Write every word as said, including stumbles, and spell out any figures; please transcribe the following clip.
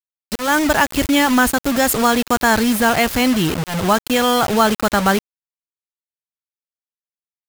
Jelang berakhirnya masa tugas Wali Kota Rizal Effendi dan Wakil Wali Kota Balikpapan